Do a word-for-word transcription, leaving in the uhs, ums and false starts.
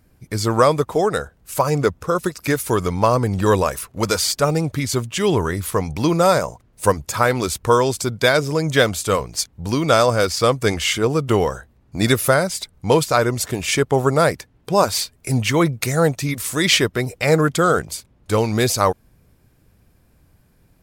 is around the corner. Find the perfect gift for the mom in your life with a stunning piece of jewelry from Blue Nile. From timeless pearls to dazzling gemstones, Blue Nile has something she'll adore. Need it fast? Most items can ship overnight. Plus, enjoy guaranteed free shipping and returns. Don't miss our